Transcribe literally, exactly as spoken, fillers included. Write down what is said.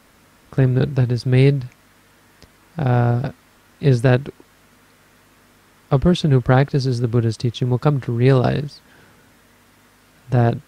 claim that, that is made uh, is that a person who practices the Buddha's teaching will come to realize that